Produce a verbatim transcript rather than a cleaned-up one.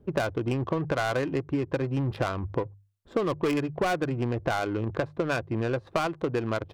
capitato di incontrare le pietre d'inciampo. Sono quei riquadri di metallo incastonati nell'asfalto del marciapiede